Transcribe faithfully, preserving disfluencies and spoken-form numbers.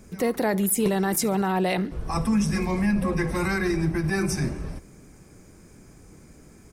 de tradițiile naționale. Atunci, din momentul declarării independenței,